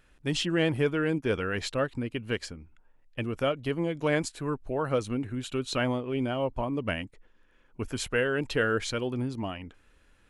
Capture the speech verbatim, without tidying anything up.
Then she ran hither and thither, a stark naked vixen, and without giving a glance to her poor husband, who stood silently now upon the bank, with despair and terror settled in his mind,